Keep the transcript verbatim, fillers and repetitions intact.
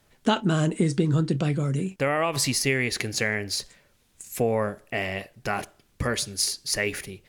that man is being hunted by Gardaí. There are obviously serious concerns for uh, that person's safety.